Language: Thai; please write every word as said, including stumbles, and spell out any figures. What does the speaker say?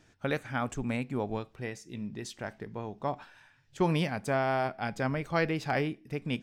เขาเรียก how to make your workplace indestructible ก็ช่วงนี้อาจจะอาจจะไม่ค่อยได้ใช้เทคนิค